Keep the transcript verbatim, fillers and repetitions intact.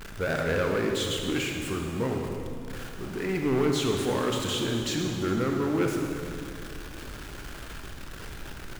That allayed suspicion for the moment, but they even went so far as to send two of their number with them.